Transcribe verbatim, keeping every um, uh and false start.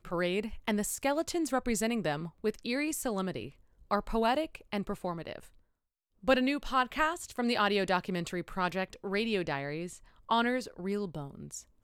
parade, and the skeletons representing them with eerie solemnity are poetic and performative. But a new podcast from the audio documentary project Radio Diaries honors real bones.